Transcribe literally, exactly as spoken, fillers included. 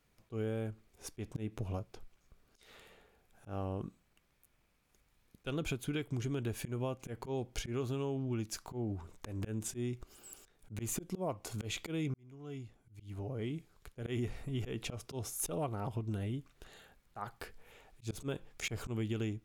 To je zpětný pohled. Tenhle předsudek můžeme definovat jako přirozenou lidskou tendenci vysvětlovat veškerý minulý vývoj, který je často zcela náhodný, tak, že jsme všechno viděli